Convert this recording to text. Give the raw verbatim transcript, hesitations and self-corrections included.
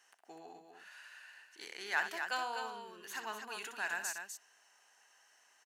이 안타까운 상황을 뭐 이루 말할